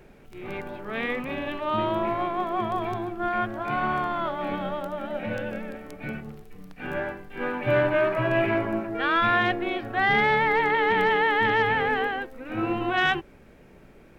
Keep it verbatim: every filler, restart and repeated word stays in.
Keeps raining all the time. Life is bare, gloom and